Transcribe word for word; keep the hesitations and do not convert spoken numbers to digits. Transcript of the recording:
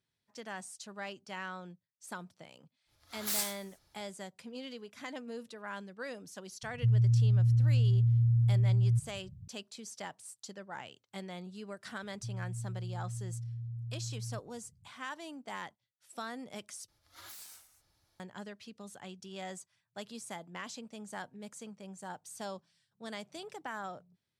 us to write down something. And then as a community, we kind of moved around the room. So we started with a team of three, and then you'd say, take two steps to the right. And then you were commenting on somebody else's issue. So it was having that fun experience on other people's ideas, like you said, mashing things up, mixing things up. So when I think about